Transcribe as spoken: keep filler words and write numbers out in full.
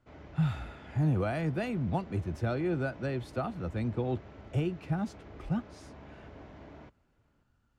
Anyway, they want me to tell you that they've started a thing called Acast Plus.